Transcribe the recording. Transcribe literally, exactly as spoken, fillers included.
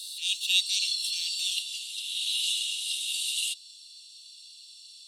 Sun checker upside down.